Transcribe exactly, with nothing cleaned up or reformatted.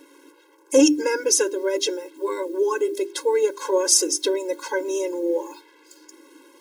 Eight members of the regiment were awarded Victoria Crosses during the Crimean War.